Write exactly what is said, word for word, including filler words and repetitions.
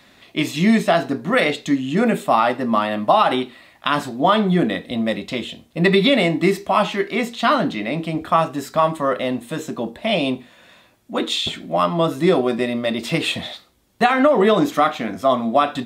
It's used as the bridge to unify the mind and body as one unit in meditation. In the beginning, this posture is challenging and can cause discomfort and physical pain, which one must deal with it in meditation. There are no real instructions on what to